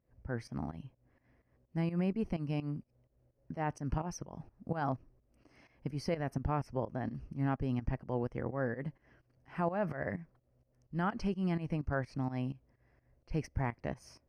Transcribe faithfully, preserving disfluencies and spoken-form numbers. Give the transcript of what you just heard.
personally. Now, you may be thinking, that's impossible. Well, if you say that's impossible, then you're not being impeccable with your word. However, not taking anything personally takes practice.